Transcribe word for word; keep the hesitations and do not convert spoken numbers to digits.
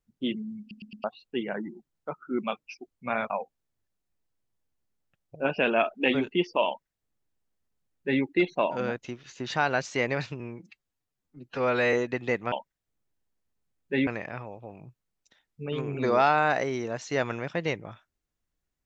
ทีมรัสเซียอยู่ก็คือมาชุกมาเอาแล้วเสร็จแล้วในยุคที่สองในยุคที่สองเออทีมทีมชาติรัสเซียนี่มันมีตัวอะไรเด่นๆมากในยุคเนี่ยโอ้โหผมไม่หรือว่าไอ้รัสเซียมันไม่ค่อยเด่นวะ